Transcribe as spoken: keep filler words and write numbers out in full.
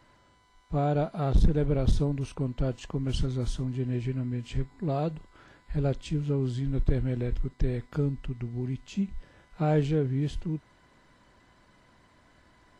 para a celebração dos contratos de comercialização de energia no ambiente regulado relativos à usina termoelétrica T E Canto do Buriti, haja visto